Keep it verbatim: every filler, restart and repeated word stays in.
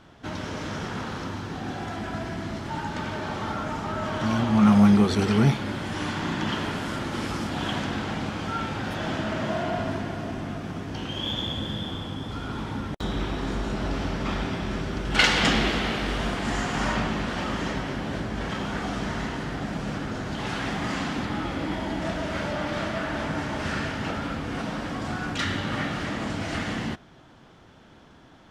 And that one goes the other way.